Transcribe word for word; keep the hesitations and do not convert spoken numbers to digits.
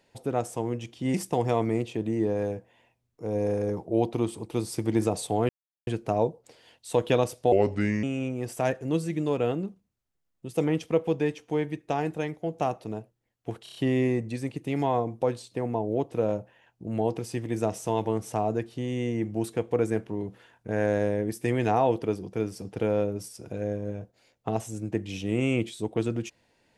consideração de que estão realmente ali é, é, outros, outras civilizações e tal, só que elas podem estar nos ignorando justamente para poder, tipo, evitar entrar em contato, né? Porque dizem que tem uma, pode ter uma outra, uma outra civilização avançada que busca, por exemplo, é, exterminar outras, outras, outras é, raças inteligentes ou coisa do tipo.